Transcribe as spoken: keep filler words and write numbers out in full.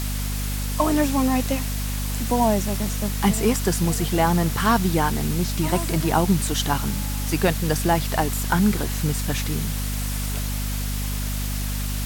Oh, and there's one right there. The boys, I guess. Als erstes muss ich lernen, Pavianen nicht direkt in die Augen zu starren. Sie könnten das leicht als Angriff missverstehen.